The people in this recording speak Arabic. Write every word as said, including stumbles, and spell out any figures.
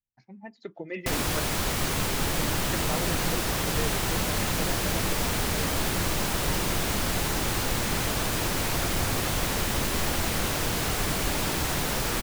عشان حتة الكوميديا